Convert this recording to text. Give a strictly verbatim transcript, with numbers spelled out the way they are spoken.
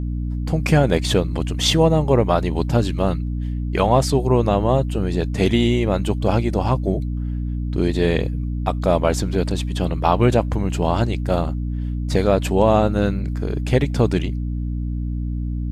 통쾌한 액션, 뭐 좀 시원한 거를 많이 못하지만 영화 속으로나마 좀 이제 대리 만족도 하기도 하고, 또 이제 아까 말씀드렸다시피 저는 마블 작품을 좋아하니까 제가 좋아하는 그 캐릭터들이